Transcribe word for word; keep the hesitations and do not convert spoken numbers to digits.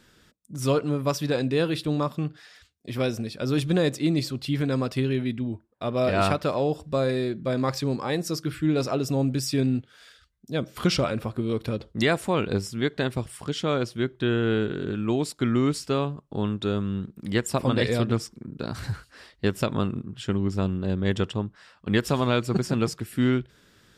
sollten wir was wieder in der Richtung machen? Ich weiß es nicht. Also ich bin ja jetzt eh nicht so tief in der Materie wie du. Aber ja. ich hatte auch bei, bei Maximum eins das Gefühl, dass alles noch ein bisschen ja, frischer einfach gewirkt hat. Ja, voll. Es wirkte einfach frischer, es wirkte losgelöster und ähm, jetzt hat Von man echt Erde. so das, jetzt hat man, schöne Grüße an äh, Major Tom, und jetzt hat man halt so ein bisschen das Gefühl,